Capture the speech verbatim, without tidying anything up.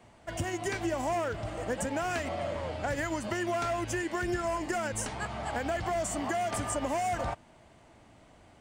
I can't give you a heart. And tonight, hey, it was B Y O G, bring your own guts. And they brought some guts and some heart.